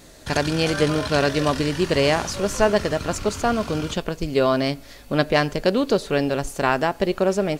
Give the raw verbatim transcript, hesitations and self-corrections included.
Carabinieri del nucleo radiomobile di Ivrea sulla strada che da Prascorsano conduce a Pratiglione. Una pianta è caduta ostruendo la strada pericolosamente